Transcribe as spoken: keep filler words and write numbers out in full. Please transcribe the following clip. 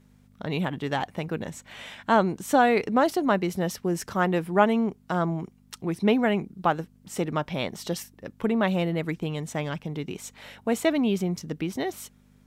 I knew how to do that, thank goodness. Um, so most of my business was kind of running um, with me running by the seat of my pants, just putting my hand in everything and saying I can do this. We're seven years into the business.